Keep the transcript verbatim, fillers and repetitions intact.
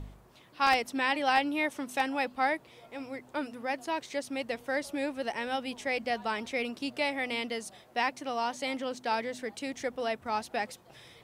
Hi, it's Maddie Lyden here from Fenway Park, and we're, um, the Red Sox just made their first move of the M L B trade deadline, trading Kike Hernandez back to the Los Angeles Dodgers for two triple A prospects.